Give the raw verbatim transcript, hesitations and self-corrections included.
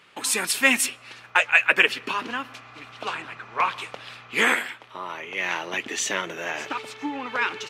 Oh, sounds fancy. I, I, I bet if you pop enough, you'll be flying like a rocket. Yeah. Oh, yeah, I like the sound of that. Stop screwing around. Just